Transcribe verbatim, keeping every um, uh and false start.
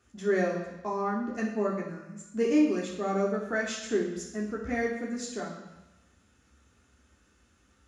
Drilled, armed, and organized, the English brought over fresh troops and prepared for the struggle.